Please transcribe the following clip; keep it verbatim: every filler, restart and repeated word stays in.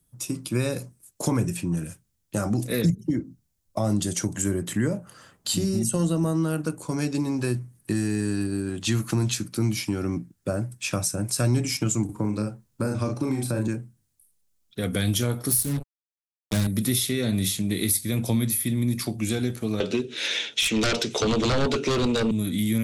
Tik ve komedi filmleri. Yani bu Evet. üçü anca çok güzel üretiliyor. Hı Ki hı. son zamanlarda komedinin de e, cıvkının çıktığını düşünüyorum ben şahsen. Sen ne düşünüyorsun bu konuda? Ben haklı mıyım sence? Ya bence haklısın. Yani bir de şey, yani şimdi eskiden komedi filmini çok güzel yapıyorlardı. Şimdi artık konu bulamadıklarından mı, iyi